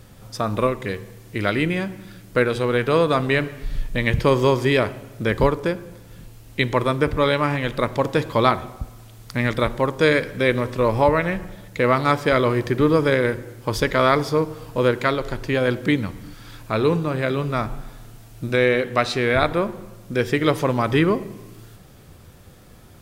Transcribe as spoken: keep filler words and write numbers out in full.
San Roque y La Línea, pero sobre todo también en estos dos días de corte, importantes problemas en el transporte escolar, en el transporte de nuestros jóvenes que van hacia los institutos de José Cadalso o del Carlos Castilla del Pino, alumnos y alumnas de bachillerato, de ciclos formativos,